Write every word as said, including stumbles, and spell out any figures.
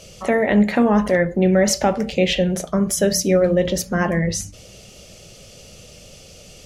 Author and co-author of numerous publications on socio-religious matters.